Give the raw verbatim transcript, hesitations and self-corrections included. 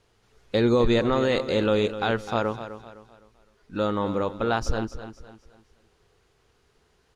El gobierno de Eloy Alfaro lo nombró Plaza El Pueblo.